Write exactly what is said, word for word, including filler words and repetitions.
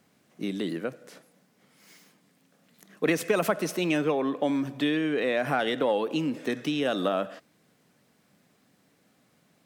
i livet. Och det spelar faktiskt ingen roll om du är här idag och inte delar